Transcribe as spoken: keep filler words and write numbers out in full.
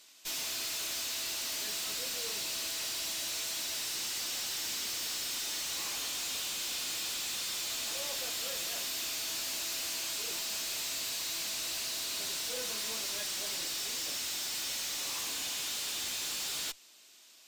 Instead of doing the next one in the season.